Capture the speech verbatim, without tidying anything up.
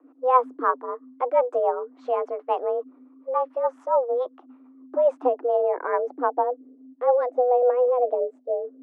Yes, Papa, a good deal, she answered faintly, and I feel so weak. Please take me in your arms, Papa. I want to lay my head against you.